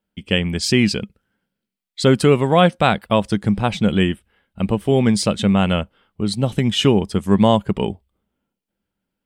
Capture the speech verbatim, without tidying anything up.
game this season. So to have arrived back after compassionate leave and perform in such a manner was nothing short of remarkable.